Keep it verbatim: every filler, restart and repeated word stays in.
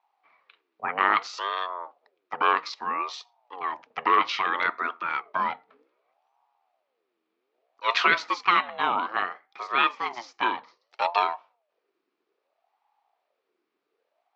We're not seeing the box first. You know, the bad showing up right there, but you trust this guy to know, huh? Cause Ranslin's a stud. I do.